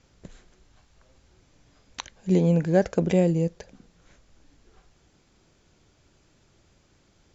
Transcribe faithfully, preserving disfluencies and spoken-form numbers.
ленинград кабриолет